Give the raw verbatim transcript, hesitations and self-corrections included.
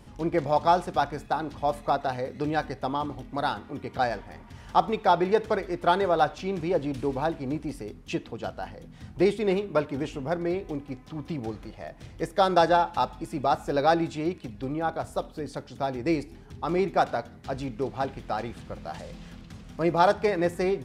उनके भौकाल से पाकिस्तान खौफ खाता है। दुनिया के तमाम हुक्मरान उनके कायल हैं। अपनी काबिलियत पर इतराने वाला चीन भी अजीत डोभाल की नीति से चित हो जाता है। देश ही नहीं बल्कि विश्व भर में उनकी तूती बोलती है। इसका अंदाजा आप इसी बात से लगा लीजिए कि दुनिया का सबसे शक्तिशाली देश अमेरिका तक अजीत डोभाल की तारीफ करता है। वहीं भारत के कहने से